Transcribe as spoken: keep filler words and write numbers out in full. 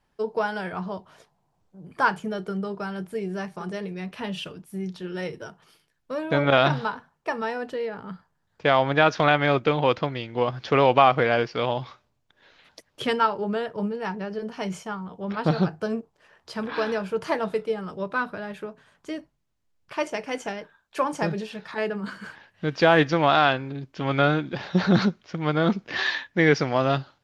都关了，然后大厅的灯都关了，自己在房间里面看手机之类的。我就说干真的。嘛干嘛要这样啊？对啊，我们家从来没有灯火通明过，除了我爸回来的时候。天呐，我们我们两家真太像了。我妈说要把灯全部关掉，说太浪费电了。我爸回来说这开起来开起来装起来不就是开的吗？那家里这么暗，怎么能怎么能那个什么呢？